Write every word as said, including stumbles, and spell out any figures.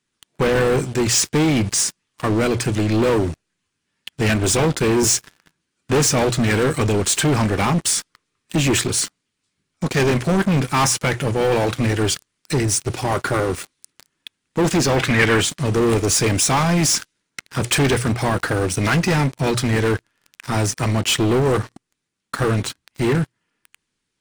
where the speeds are relatively low. The end result is this alternator, although it's two hundred amps, is useless. Okay, the important aspect of all alternators is the power curve. Both these alternators, although they're the same size, have two different power curves. The ninety amp alternator has a much lower current here,